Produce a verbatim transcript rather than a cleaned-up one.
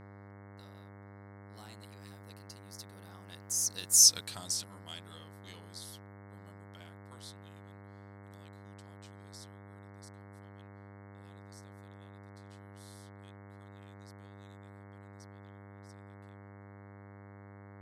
the line that you have that continues to go down. It's it's a constant reminder of, we always remember back personally, even, you know, like, who taught you this, or where did this come from, and a lot of the stuff that a lot of the teachers at, currently in this building and that have been in this building are going to say that came